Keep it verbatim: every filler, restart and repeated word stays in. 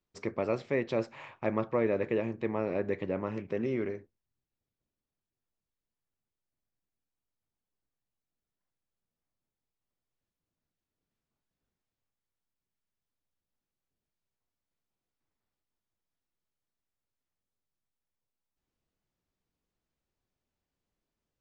que pasas fechas, hay más probabilidad de que haya gente más, de que haya más gente libre.